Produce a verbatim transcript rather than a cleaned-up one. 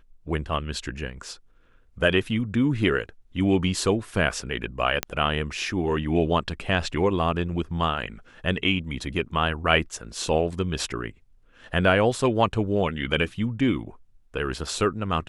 went on Mister Jenks, "that if you do hear it, you will be so fascinated by it that I am sure you will want to cast your lot in with mine and aid me to get my rights and solve the mystery. And I also want to warn you that if you do, there is a certain amount